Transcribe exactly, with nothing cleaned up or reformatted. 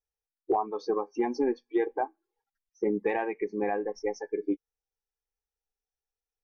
Cuando Sebastián se despierta, se entera de que Esmeralda se ha sacrificado.